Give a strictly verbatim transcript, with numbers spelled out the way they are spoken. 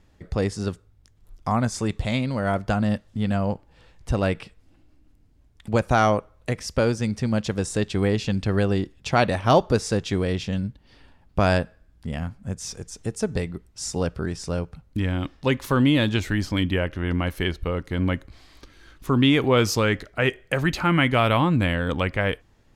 places of honestly pain where I've done it, you know, to like without exposing too much of a situation to really try to help a situation. But yeah, it's it's it's a big slippery slope. Yeah. Like for me, I just recently deactivated my Facebook, and like for me it was like I every time I got on there, like I